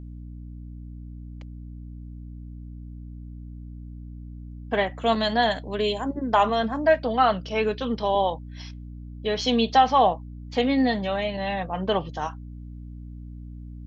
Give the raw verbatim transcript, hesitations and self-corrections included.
그래, 그러면은 우리 한, 남은 한 달 동안 계획을 좀 더 열심히 짜서 재밌는 여행을 만들어 보자.